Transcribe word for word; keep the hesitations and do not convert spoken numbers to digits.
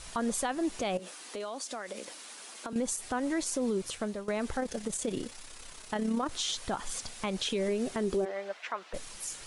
On the seventh day, they all started, amidst thunderous salutes from the ramparts of the city, and much dust, and cheering and blaring of trumpets.